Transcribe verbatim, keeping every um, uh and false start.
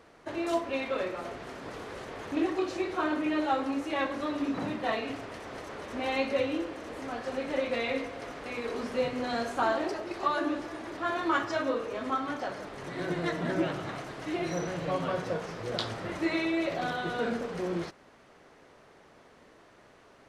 कि ऑपरेट होएगा। मैंने कुछ भी खाना पीना अलाउड नहीं सी। I was on liquid diet. मैं गई हिमाचल के घरे गए तो उस दिन सारे और हाँ मैं माचा बोल रही हूँ, मामा चाचा